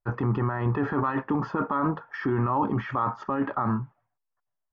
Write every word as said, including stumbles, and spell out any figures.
Er gehört dem Gemeindeverwaltungsverband Schönau im Schwarzwald an.